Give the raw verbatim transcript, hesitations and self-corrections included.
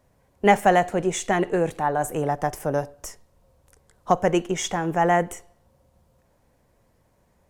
Ne feledd, hogy Isten őrt áll az életed fölött. Ha pedig Isten veled,